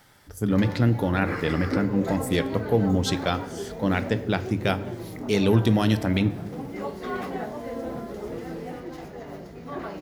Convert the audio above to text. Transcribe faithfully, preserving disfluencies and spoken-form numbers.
Entonces lo mezclan con arte, lo mezclan con conciertos, con música, con artes plásticas. En los últimos años también